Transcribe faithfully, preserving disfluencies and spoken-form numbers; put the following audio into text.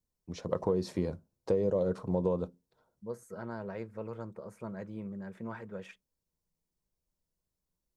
مش هبقى كويس فيها. انت ايه رأيك في الموضوع ده؟ بص، انا لعيب فالورانت اصلا قديم من ألفين وواحد وعشرين.